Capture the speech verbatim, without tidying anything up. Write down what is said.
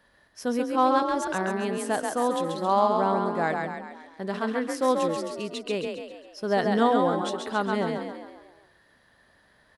So he called up his army and set soldiers all round the garden, and a hundred soldiers to each gate, so that no one should come in.